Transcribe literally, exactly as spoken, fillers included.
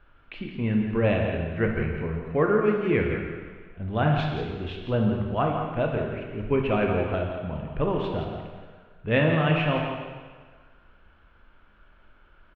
keeping in bred and dripping for a quarter of a year, and lastly the splendid white feathers with which I will have my pillow stuffed. Then I shall